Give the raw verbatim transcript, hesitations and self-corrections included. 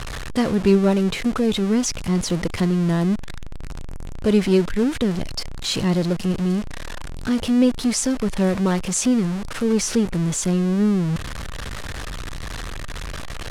"That would be running too great a risk," answered the cunning nun. "But if you approved of it," she added, looking at me, "I can make you sup with her at my casino, for we sleep in the same room."